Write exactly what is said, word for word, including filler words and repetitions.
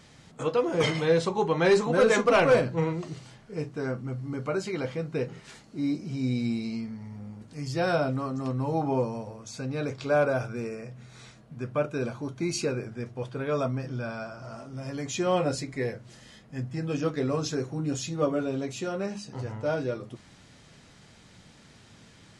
Otra me, me desocupa, me desocupa me temprano. Este, me, me parece que la gente y, y, y ya no, no, no hubo señales claras de, de parte de la justicia de, de postergar la, la, la elección, así que entiendo yo que el once de junio sí va a haber elecciones. Uh-huh. Ya está, ya lo tuve.